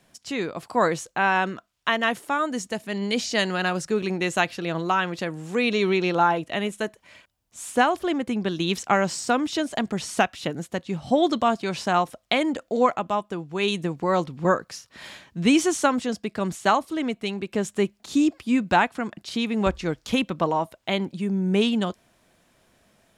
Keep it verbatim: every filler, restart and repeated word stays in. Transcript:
too, of course. Um, and I found this definition when I was Googling this actually online, which I really, really liked. And it's that self-limiting beliefs are assumptions and perceptions that you hold about yourself and or about the way the world works. These assumptions become self-limiting because they keep you back from achieving what you're capable of, and you may not